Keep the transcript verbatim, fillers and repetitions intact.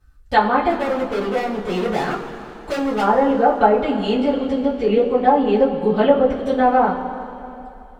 టమాటా ధరలు పెరిగాయని తేలిదా? కొన్ని వారాలుగా బయట ఏం జరుగుతుందో తెలియకుండా ఏదో గుహలో బతుకుతున్నావా?